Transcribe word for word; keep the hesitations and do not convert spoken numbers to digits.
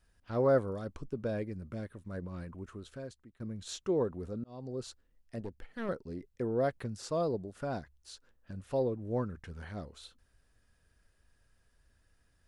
However, I put the bag in the back of my mind, which was fast becoming stored with anomalous and apparently irreconcilable facts, and followed Warner to the house.